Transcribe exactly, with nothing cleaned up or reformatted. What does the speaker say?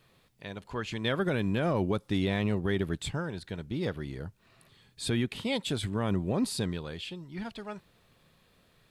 And, of course, you're never going to know what the annual rate of return is going to be every year. So you can't just run one simulation. You have to run